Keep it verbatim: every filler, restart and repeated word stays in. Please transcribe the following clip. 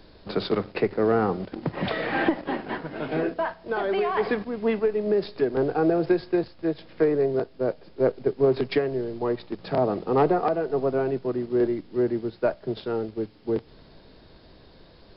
to sort of kick around. But no, it was as if we, we really missed him, and, and there was this this this feeling that, that that that was a genuine wasted talent, and I don't I don't know whether anybody really really was that concerned with with.